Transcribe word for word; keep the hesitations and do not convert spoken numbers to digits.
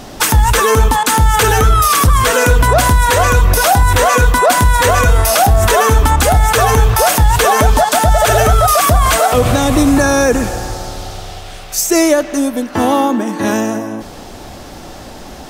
Ook naar die nerd, se att du vill ha mig här.